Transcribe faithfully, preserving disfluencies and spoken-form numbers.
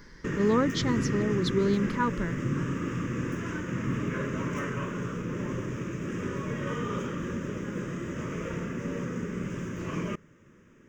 The Lord Chancellor was William Cowper.